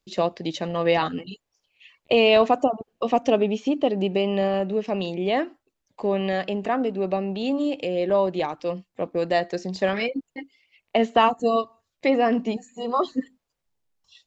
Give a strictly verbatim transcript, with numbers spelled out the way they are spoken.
diciotto diciannove anni e ho fatto, ho fatto la babysitter di ben due famiglie con entrambi due bambini e l'ho odiato, proprio ho detto sinceramente, è stato pesantissimo.